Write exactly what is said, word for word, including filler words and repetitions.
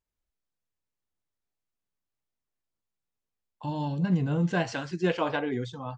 哦，那你能再详细介绍一下这个游戏吗？